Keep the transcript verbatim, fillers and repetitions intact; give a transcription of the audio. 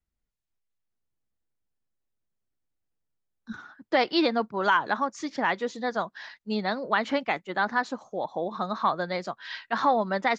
对，一点都不辣，然后吃起来就是那种你能完全感觉到它是火候很好的那种。然后我们再